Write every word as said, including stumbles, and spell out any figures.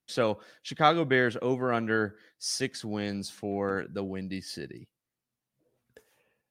So Chicago Bears over under six wins for the Windy City.